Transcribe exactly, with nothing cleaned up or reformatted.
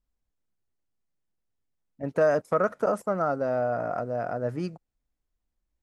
انت اتفرجت اصلا على على على فيجو؟